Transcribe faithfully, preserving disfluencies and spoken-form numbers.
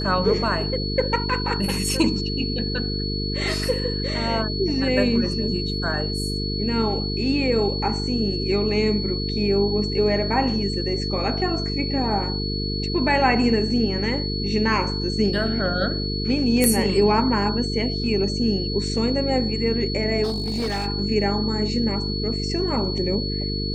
o meu pai. Nesse sentido. Ah, cada coisa que a Gente. gente faz. Não, e eu, assim, eu lembro que eu, gos- eu era baliza da escola, aquelas que fica tipo bailarinazinha, né? Ginasta, assim. Aham, Menina, eu sim. amava ser aquilo, assim, o sonho da minha vida era era eu virar, virar uma ginasta profissional, entendeu?